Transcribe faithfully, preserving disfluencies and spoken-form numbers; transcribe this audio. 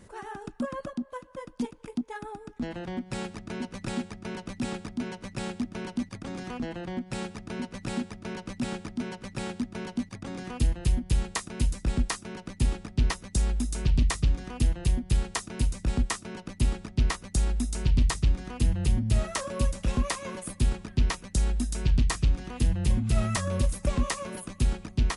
Crowd, grab a butter, take it down.